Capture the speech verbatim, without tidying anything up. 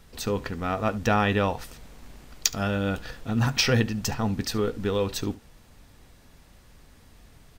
talking about, that died off, uh, and that traded down between below two.